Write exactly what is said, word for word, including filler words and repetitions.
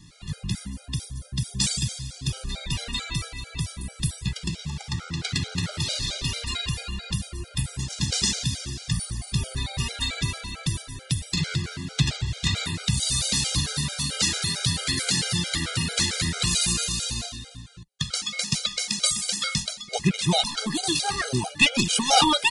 我跟你说，我跟你说，我跟你说。